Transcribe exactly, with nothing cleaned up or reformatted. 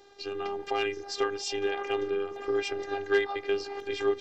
And I'm finally starting to see that come to fruition. It's been great because these roads